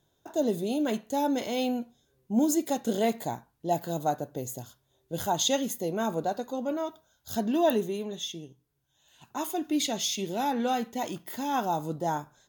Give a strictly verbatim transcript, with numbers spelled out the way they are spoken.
הלוויים הייתה מעין מוזיקת רקע להקרבת הפסח, וכאשר הסתיימה עבודת הקורבנות, חדלו הלוויים לשיר. אף על פי שהשירה לא הייתה עיקר העבודה